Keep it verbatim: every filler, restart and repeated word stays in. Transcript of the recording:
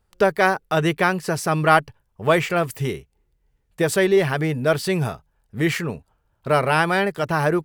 गुप्तका अधिकांश सम्राट वैष्णव थिए, त्यसैले हामी नरसिंह, विष्णु र रामायण कथाहरू